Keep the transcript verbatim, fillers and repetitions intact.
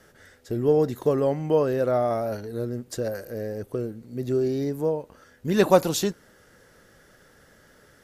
Se l'uovo di Colombo era, era- cioè, eh, quel medioevo, millequattrocento.